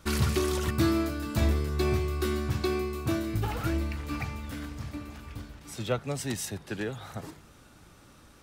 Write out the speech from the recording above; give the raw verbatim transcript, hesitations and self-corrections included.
Sıcak nasıl hissettiriyor?